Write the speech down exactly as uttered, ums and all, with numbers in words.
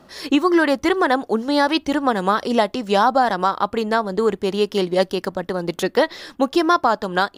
இவங்களுடைய திருமணம் உண்மையாவே திருமணமா இல்லாட்டி வியாபாரமா அப்படின்னு தான் வந்து ஒரு பெரிய கேள்வியா கேட்கப்பட்டு வந்துட்டு இருக்கு. முக்கியமா பார்த்தோம்னா